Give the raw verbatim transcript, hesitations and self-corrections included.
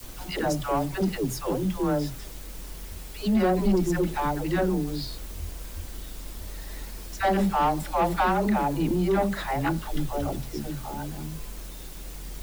ihr das Dorf mit Hitze und Durst. Wie werden wir diese Plage wieder los? Seine Vorfahren gaben ihm jedoch keine Antwort auf diese Frage.